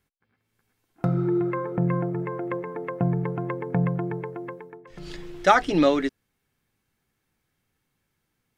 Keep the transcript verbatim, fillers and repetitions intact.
Docking mode is